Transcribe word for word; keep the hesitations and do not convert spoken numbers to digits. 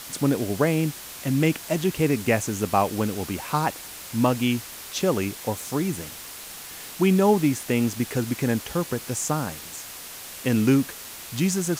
It's when it will rain, and make educated guesses about when it will be hot, muggy, chilly, or freezing. We know these things because we can interpret the signs. In Luke, Jesus explains